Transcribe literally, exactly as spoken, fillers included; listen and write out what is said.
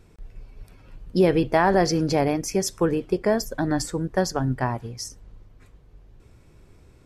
I evitar les ingerències polítiques en assumptes bancaris.